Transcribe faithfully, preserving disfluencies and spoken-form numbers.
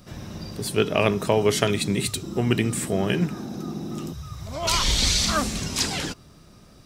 Das wird Arenkau wahrscheinlich nicht unbedingt freuen.